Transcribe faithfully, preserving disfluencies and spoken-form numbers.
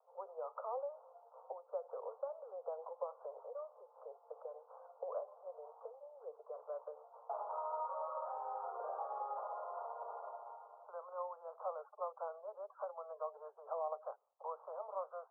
When you're calling, uusad usan duwedang gubafen iro bisnis beken U S heading sending wedigal baben. Lemno ya kalas klautan nedet fermun negal grezi hawalaka. Bosem roses